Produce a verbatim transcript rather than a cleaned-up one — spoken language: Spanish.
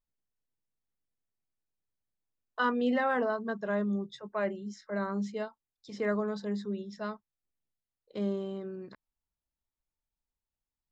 A mí la verdad me atrae mucho París, Francia. Quisiera conocer Suiza. Em,